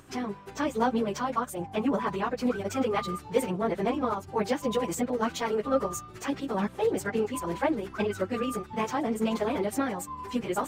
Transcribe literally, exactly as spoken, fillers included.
Town. Thais love Muay Thai boxing, and you will have the opportunity of attending matches, visiting one of the many malls, or just enjoy the simple life chatting with locals. Thai people are famous for being peaceful and friendly, and it is for good reason that Thailand is named the land of smiles. Phuket is also